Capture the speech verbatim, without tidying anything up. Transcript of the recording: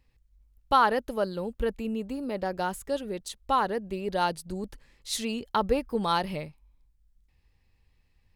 ਭਾਰਤ ਵੱਲੋਂ ਪ੍ਰਤਿਨਿਧੀ ਮੇਡਾਗਾਸਕਰ ਵਿੱਚ ਭਾਰਤ ਦੇ ਰਾਜਦੂਤ ਸ਼੍ਰੀ ਅਭਏ ਕੁਮਾਰ ਹੈ।